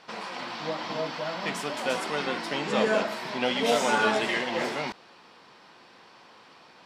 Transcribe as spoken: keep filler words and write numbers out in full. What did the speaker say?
Okay, so look, that's where the train's off. You know, you got one of those in your, in your room.